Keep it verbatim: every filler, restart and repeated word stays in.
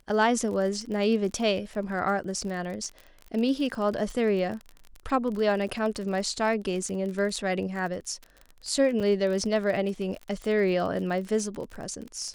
Eliza was naivete from her artless manners, and me he called Etheria, probably on account of my stargazing and verse-writing habits. Certainly there was never anything ethereal in my visible presence.